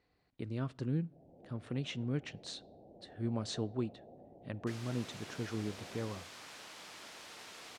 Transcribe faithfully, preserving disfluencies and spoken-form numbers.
In the afternoon come Phoenician merchants, to whom I sell wheat and bring money to the treasury of the pharaoh.